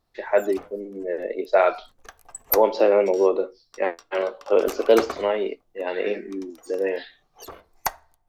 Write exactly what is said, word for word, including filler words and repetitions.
في حد يكون يساعده. هو مسهل على الموضوع ده، يعني الذكاء الاصطناعي يعني ايه من زمان